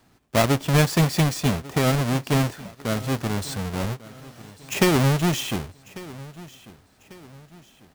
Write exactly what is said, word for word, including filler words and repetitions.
바비킴의 싱싱싱 태연 위켄드까지 들었습니다. 최은주씨